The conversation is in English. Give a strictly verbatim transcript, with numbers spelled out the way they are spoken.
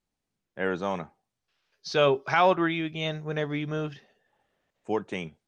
Arizona. So how old were you again whenever you moved? fourteen.